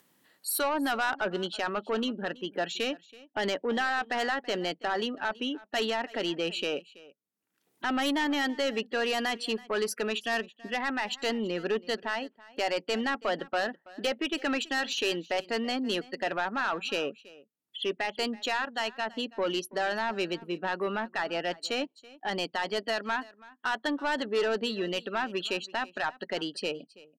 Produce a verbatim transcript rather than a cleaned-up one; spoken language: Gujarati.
સો નવા અગ્નિશામકોની ભરતી કરશે અને ઉનાળા પહેલા તેમને તાલીમ આપી તૈયાર કરી દેશે. આ મહિનાને અંતે વિક્ટોરિયાના chief police commissioner Graham Aston નિવૃત્ત થાય ત્યારે તેમના પદ પર ડેપ્યુટી કમિશનર શેન પેટનને નિયુક્ત કરવામાં આવશે. શ્રી પેટન ચાર દાયકાથી પોલીસ દળના વિવિધ વિભાગોમાં કાર્યરત છે અને તાજેતરમાં આતંકવાદ વિરોધી યુનિટમાં વિશેષતા પ્રાપ્ત કરી છે.